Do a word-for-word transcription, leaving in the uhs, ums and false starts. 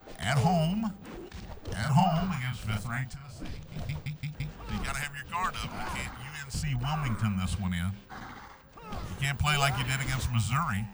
At home. At home against fifth-ranked Tennessee. You got to have your guard up. You can't U N C Wilmington this one in. You can't play like you did against Missouri.